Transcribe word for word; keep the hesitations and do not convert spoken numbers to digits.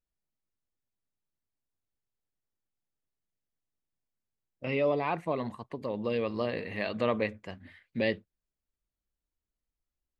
هي ولا عارفة ولا مخططة، والله والله هي إدارة بقت بقت